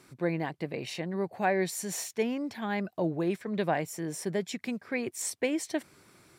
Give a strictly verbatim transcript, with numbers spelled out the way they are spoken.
brain activation requires sustained time away from devices so that you can create space to